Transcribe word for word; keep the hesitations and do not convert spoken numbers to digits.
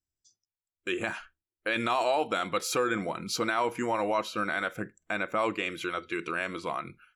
Yeah. And not all of them, but certain ones. So now if you want to watch certain N F L games, you're going to have to do it through Amazon.